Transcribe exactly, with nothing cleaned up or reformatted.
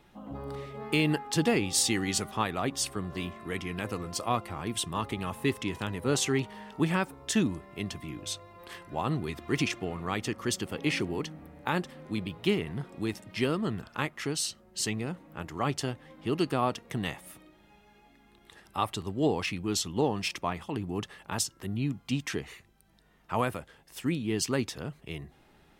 In today's series of highlights from the Radio Netherlands archives marking our fiftieth anniversary, we have two interviews. One with British-born writer Christopher Isherwood, and we begin with German actress, singer and writer Hildegard Knef. After the war, she was launched by Hollywood as the new Dietrich. However, three years later, in